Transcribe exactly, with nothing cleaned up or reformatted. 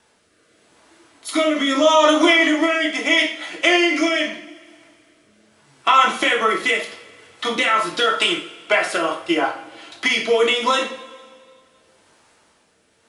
It's going to be a lot of wind and rain to hit England on February fifth, two thousand thirteen. Best of luck to ya, people in England.